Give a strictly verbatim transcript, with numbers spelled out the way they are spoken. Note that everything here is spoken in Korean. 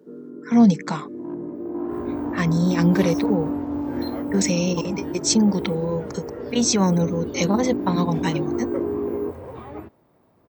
그러니까. 아니, 안 그래도 요새 내 친구도 그 국비 지원으로 대과제빵 학원 다니거든?